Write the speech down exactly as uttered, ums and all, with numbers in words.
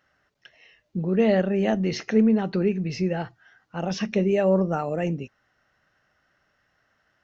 Gure herria diskriminaturik bizi da, arrazakeria hor da oraindik.